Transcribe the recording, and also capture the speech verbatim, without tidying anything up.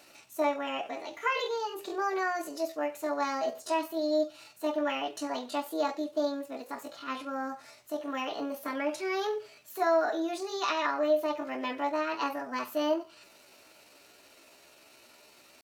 So I wear it with like cardigans, kimonos. It just works so well. It's dressy, so I can wear it to like dressy uppy things, but it's also casual, so I can wear it in the summertime. So usually I always like remember that as a lesson.